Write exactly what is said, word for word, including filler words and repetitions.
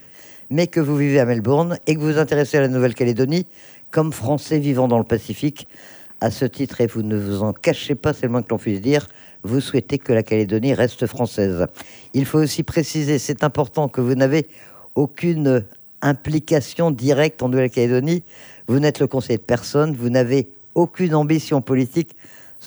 mais que vous vivez à Melbourne et que vous vous intéressez à la Nouvelle-Calédonie comme Français vivant dans le Pacifique. À ce titre, et vous ne vous en cachez pas, c'est le moins que l'on puisse dire, vous souhaitez que la Calédonie reste française. Il faut aussi préciser, c'est important, que vous n'avez aucune implication directe en Nouvelle-Calédonie. Vous n'êtes le conseiller de personne, vous n'avez aucune ambition politique.